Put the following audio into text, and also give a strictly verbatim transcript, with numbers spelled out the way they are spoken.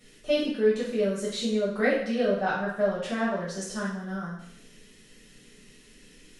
Katie grew to feel as if she knew a great deal about her fellow travelers as time went on.